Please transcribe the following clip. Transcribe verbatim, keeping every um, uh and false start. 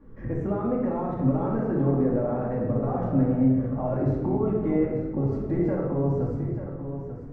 Islamic राष्ट्र बनाने से जोड़ दिया जा रहा है, बर्दाश्त नहीं। और स्कूल के टीचर को